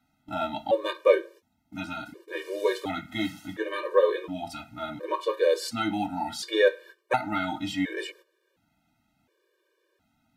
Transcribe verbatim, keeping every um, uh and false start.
um, on that boat. There's a, they've always got a good, a good amount of row in the water, um, much like a snowboarder or a skier. That rail is used.